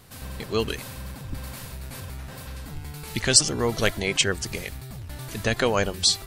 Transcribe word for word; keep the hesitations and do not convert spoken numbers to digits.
It will be. Because of the roguelike nature of the game, the deco items